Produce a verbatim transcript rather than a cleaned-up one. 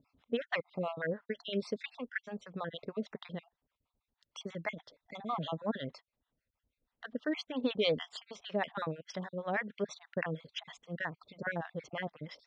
The other, however, retained sufficient presence of mind to whisper to him, "'Tis a bet, and I have won it." But the first thing he did as soon as he got home was to have a large blister put on his chest and back to draw out his madness.